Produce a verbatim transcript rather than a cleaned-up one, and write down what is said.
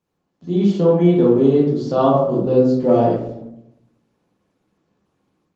Please show me the way to South Woodlands Drive.